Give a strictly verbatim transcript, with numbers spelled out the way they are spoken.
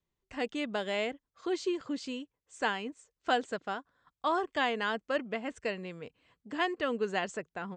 تھکے بغیر خوشی خوشی سائنس، فلسفہ اور کائنات پر بحث کرنے میں گھنٹوں گزار سکتا ہوں۔